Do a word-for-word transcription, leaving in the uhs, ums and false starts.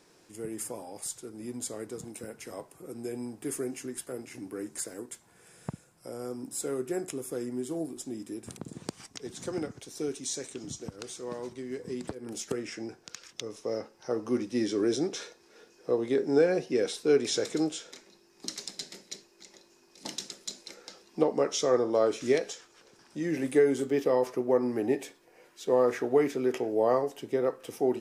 very fast and the inside doesn't catch up, and then differential expansion breaks out. Um, so a gentler flame is all that's needed. It's coming up to thirty seconds now, so I'll give you a demonstration of uh, how good it is or isn't. Are we getting there? Yes, thirty seconds. Not much sign of life yet. Usually goes a bit after one minute, so I shall wait a little while to get up to forty